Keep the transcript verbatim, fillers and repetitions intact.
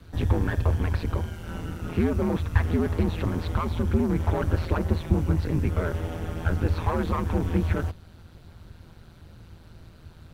Met of Mexico. Here the most accurate instruments constantly record the slightest movements in the Earth, as this horizontal feature